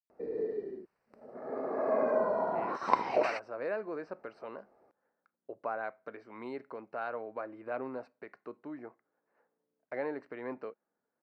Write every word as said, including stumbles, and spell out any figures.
Para saber algo de esa persona, o para presumir, contar o validar un aspecto tuyo. Hagan el experimento.